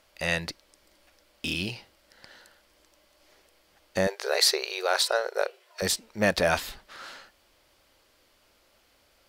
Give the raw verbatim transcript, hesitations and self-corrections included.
and E. And did I say E last time? That I meant F.